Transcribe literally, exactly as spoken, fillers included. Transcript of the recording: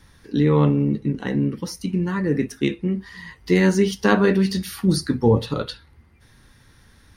Leon in einen rostigen Nagel getreten, der sich dabei durch den Fuß gebohrt hat.